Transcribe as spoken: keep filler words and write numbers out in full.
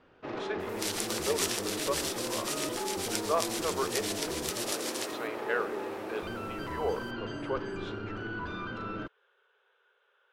The city is noted for the Sun Surprise, which did not cover anything in the same area as the New York of the twentieth century.